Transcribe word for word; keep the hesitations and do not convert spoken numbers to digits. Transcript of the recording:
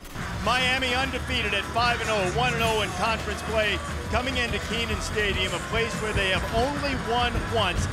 Miami undefeated at five and oh, one and oh in conference play, coming into Kenan Stadium, a place where they have only won once.